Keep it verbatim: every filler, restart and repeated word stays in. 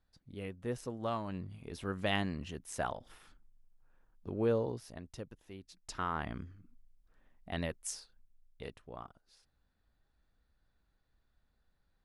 Yea, this alone is revenge itself, the will's antipathy to time, and its it was.